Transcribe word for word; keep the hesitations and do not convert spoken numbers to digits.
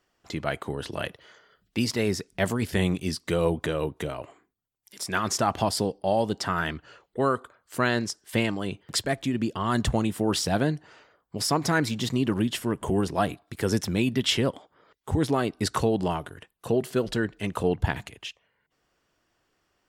to you by Coors Light. These days, everything is go, go, go. It's nonstop hustle all the time. Work, friends, family expect you to be on twenty-four seven. Well, sometimes you just need to reach for a Coors Light because it's made to chill. Coors Light is cold lagered, cold filtered, and cold packaged.